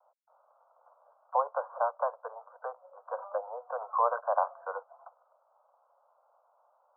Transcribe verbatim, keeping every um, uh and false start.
poi passata al principe di Castagneto Nicola Caracciolo.